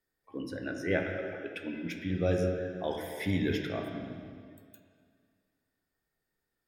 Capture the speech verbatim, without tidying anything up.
aufgrund seiner sehr körperbetonten Spielweise auch viele Strafen.